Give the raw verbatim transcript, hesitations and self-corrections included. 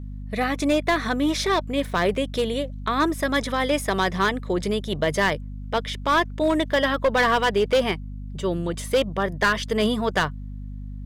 राजनेता हमेशा अपने फायदे के लिए आम समझ वाले समाधान खोजने की बजाय पक्षपातपूर्ण कलह को बढ़ावा देते हैं, जो मुझसे बर्दाश्त नहीं होता।